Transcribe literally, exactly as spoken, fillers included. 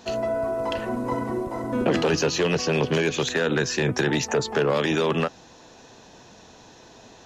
actualizaciones en los medios sociales y entrevistas, pero ha habido una